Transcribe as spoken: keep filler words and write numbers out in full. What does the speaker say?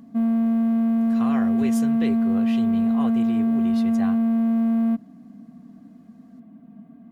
卡尔·魏森贝格是一名奥地利物理学家。